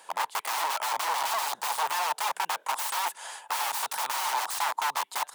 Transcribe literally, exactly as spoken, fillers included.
Donc, il y a quand même un bon moment. On est dans une volonté un peu de poursuivre euh, ce travail. Alors, c'est au cours des quatre